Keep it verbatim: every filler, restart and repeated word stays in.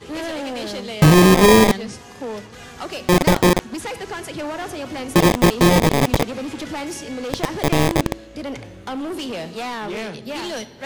Animation layer. Which is cool. Okay, now, besides the concert here, what else are your plans in Malaysia in the future? Do you have any future plans in Malaysia? I heard that you did an, a movie here. Yeah. Yeah. We, yeah.